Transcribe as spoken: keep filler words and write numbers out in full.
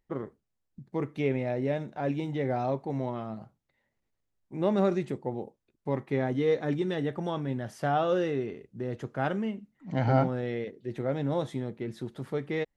por- porque me hayan alguien llegado como a, no, mejor dicho, como porque haya- alguien me haya como amenazado de, de chocarme, como Ajá. de, de chocarme, no, sino que el susto fue que